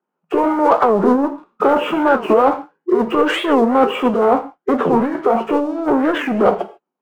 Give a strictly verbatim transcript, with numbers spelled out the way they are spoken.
Tourne-moi un rond, quand tu m'as toi, et Toshi Matsuda, est produit par Toru Yasuda.